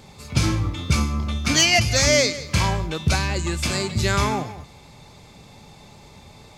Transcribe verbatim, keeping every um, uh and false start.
Clear day on the Bayou Saint John.